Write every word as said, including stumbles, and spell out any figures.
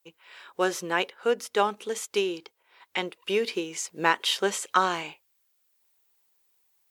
Was knighthood's dauntless deed, and beauty's matchless eye.